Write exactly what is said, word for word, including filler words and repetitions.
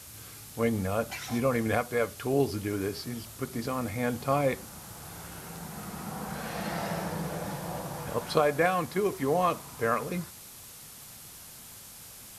wing nut. You don't even have to have tools to do this. You just put these on hand tight. Upside down too if you want, apparently.